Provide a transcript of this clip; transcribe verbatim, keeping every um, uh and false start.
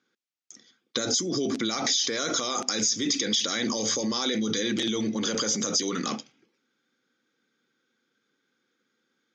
Dazu hob Black stärker als Wittgenstein auf formale Modellbildung und Repräsentationen ab.